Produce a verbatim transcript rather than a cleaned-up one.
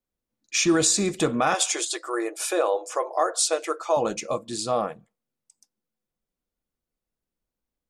She received a master's degree in film from Art Center College of Design.